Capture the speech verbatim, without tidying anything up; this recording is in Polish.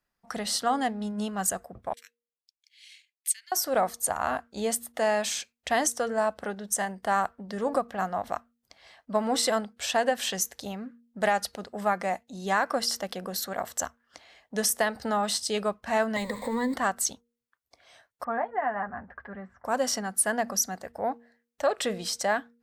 określone minima zakupowe. Cena surowca jest też często dla producenta drugoplanowa, bo musi on przede wszystkim brać pod uwagę jakość takiego surowca, dostępność jego pełnej dokumentacji. Kolejny element, który składa się na cenę kosmetyku, to oczywiście